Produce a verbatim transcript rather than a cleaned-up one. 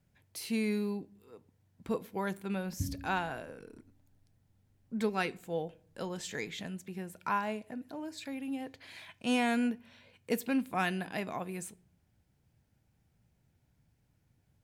to put forth the most uh, delightful illustrations because I am illustrating it. And it's been fun. I've obviously